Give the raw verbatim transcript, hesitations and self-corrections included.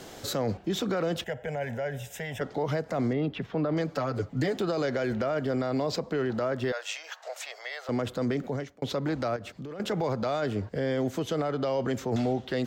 Isso garante que a penalidade seja corretamente fundamentada. Dentro da legalidade, a nossa prioridade é agir com firmeza, mas também com responsabilidade. Durante a abordagem, eh, o funcionário da obra informou que a